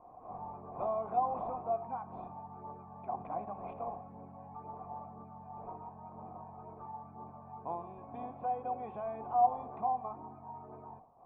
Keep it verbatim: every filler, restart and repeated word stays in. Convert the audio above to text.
So, raus unter Knacks. Ich glaub gleich noch nicht da. Und Bildzeitung ist halt auch in Komma.